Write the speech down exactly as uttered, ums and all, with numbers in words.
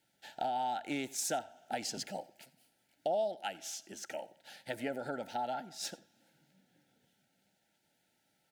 Uh, it's uh, ice is cold. All ice is cold. Have you ever heard of hot ice?